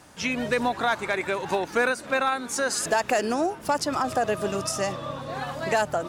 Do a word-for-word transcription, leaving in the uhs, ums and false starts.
Regim democratic, adică vă oferă speranță? Dacă nu, facem altă revoluție. Gata.